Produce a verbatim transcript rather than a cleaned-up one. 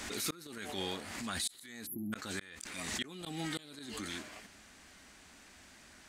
それぞれこう、まあ、出演する中でいろんな問題が出てくる